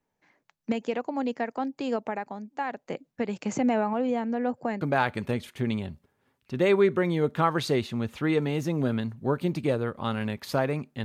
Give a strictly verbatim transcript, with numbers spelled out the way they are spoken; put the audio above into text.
Me quiero comunicar contigo para contarte, pero es que se me van olvidando los cuentos. Welcome back and thanks for tuning in. Today we bring you a conversation with three amazing women working together on an exciting and